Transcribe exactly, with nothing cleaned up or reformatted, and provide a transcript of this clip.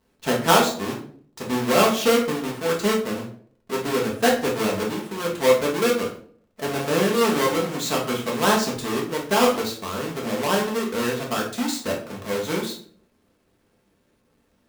Tchaikovsky, to be well shaken before taking, will be an effective remedy for a torpid liver, and the man or woman who suffers from lassitude will doubtless find the lively airs of our two-step composers